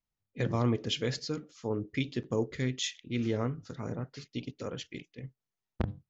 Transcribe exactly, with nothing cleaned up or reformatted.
Er war mit der Schwester von Peter Bocage, Liliane, verheiratet, die Gitarre spielte.